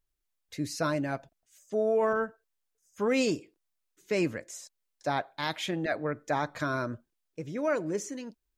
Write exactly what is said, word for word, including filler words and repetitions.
to sign up for free. favorites dot action network dot com. If you are listening